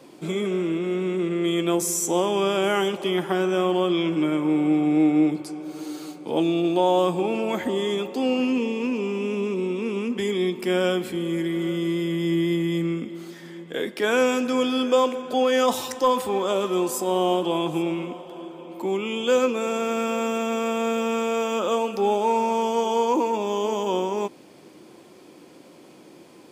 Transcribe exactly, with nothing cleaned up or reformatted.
من الصواعق حذر الموت والله محيط بالكافرين يكاد البرق يخطف أبصارهم كلما أضاء